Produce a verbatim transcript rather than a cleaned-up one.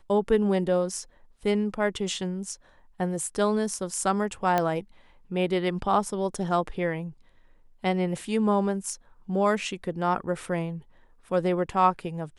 Open windows, thin partitions, and the stillness of summer twilight made it impossible to help hearing, and in a few moments more she could not refrain, for they were talking of